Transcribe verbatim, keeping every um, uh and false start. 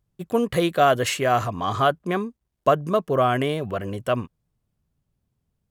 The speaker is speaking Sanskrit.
वैकुण्ठैकादश्याः माहात्म्यं पद्मपुराणे वर्णितम्।